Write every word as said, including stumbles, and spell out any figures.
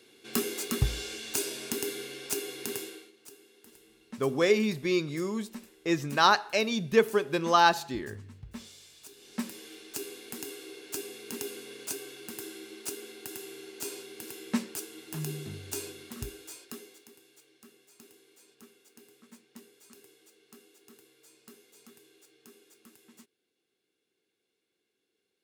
The way he's being used is not any different than last year.